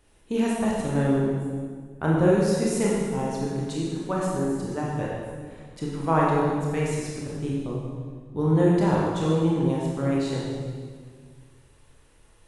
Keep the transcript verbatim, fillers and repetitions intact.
He has better moments, and those who sympathise with the Duke of Westminster's efforts to provide open spaces for the people will no doubt join in the aspiration.